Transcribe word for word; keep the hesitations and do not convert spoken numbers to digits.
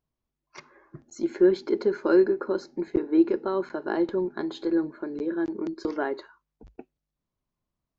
Sie fürchtete Folgekosten für Wegebau, Verwaltung, Anstellung von Lehrern und so weiter.